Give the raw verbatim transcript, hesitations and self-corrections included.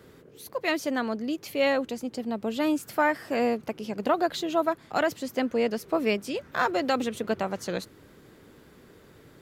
Skupiam się na modlitwie, uczestniczę w nabożeństwach, takich jak Droga Krzyżowa oraz przystępuję do spowiedzi, aby dobrze przygotować się do